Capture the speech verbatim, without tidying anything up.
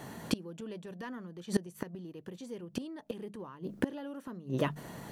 Giulia e Giordano hanno deciso di stabilire precise routine e rituali per la loro famiglia.